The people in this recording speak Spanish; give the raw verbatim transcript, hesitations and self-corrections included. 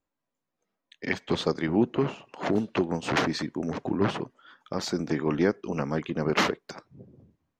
Estos atributos, junto con su físico musculoso, hacen de Goliat una máquina perfecta.